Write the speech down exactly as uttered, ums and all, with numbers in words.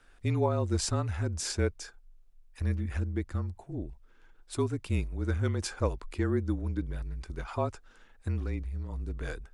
Meanwhile the sun had set, and it had become cool. So the king, with the hermit's help, carried the wounded man into the hut and laid him on the bed.